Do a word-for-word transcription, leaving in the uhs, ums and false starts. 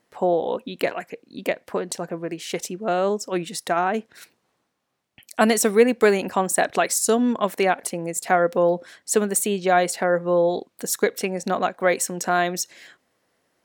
poor, you get like a, you get put into like a really shitty world, or you just die. And it's a really brilliant concept. Like, some of the acting is terrible, some of the C G I is terrible, the scripting is not that great sometimes,